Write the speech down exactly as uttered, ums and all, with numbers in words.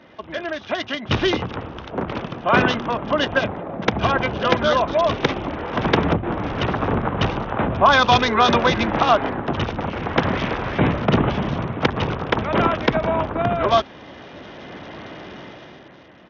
Enemy taking C! Firing for full effect. Target zone lost. Firebombing run awaiting target.